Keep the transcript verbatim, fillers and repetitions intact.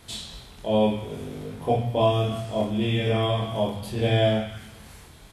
av kopar, av lera, av trä,